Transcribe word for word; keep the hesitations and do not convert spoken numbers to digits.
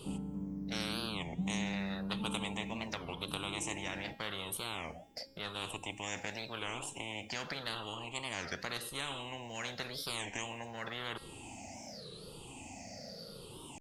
Y, eh, después también te comento un poquito lo que sería mi experiencia viendo este tipo de películas. ¿Y qué opinas vos en general? ¿Te parecía un humor inteligente, un humor divertido?